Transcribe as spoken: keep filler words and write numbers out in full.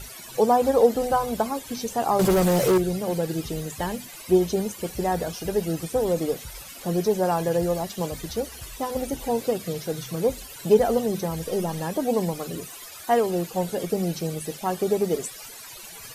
Olayları olduğundan daha kişisel algılamaya eğilimli olabileceğimizden vereceğimiz tepkiler de aşırı ve duygusal olabilir. Kalıcı zararlara yol açmamak için kendimizi kontrol etmeye çalışmalı, geri alamayacağımız eylemlerde bulunmamalıyız. Her olayı kontrol edemeyeceğimizi fark edebiliriz.